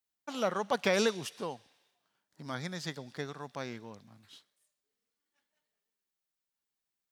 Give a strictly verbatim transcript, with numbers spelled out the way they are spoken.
la ropa que a él le gustó. Imagínense con qué ropa llegó, hermanos.